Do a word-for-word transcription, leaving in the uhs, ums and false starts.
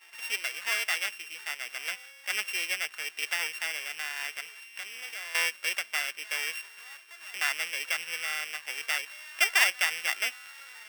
好似離開大家視線範圍咁咯。咁呢次因為佢跌得好犀利啊嘛，咁咁呢個比特幣跌到萬蚊美金添啦，咁啊好低。咁但係近日咧，